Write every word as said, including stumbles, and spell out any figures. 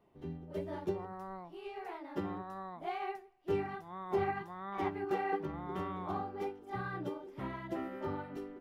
With a here and a there, here a, there a, everywhere a. Old MacDonald had a farm.